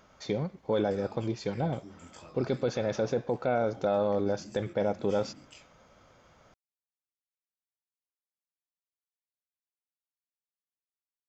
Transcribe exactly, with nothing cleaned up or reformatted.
o el aire acondicionado, porque pues en esas épocas, dado las temperaturas,